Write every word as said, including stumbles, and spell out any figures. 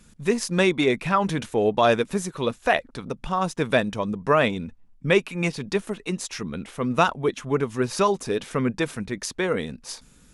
This may be accounted for by the physical effect of the past event on the brain, making it a different instrument from that which would have resulted from a different experience.